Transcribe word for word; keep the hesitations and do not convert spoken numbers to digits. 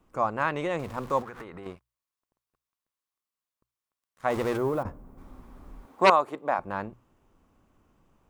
ก่อนหน้านี้ก็ยังเห็นทำตัวปกติดีใครจะไปรู้ล่ะพวกเราคิดแบบนั้น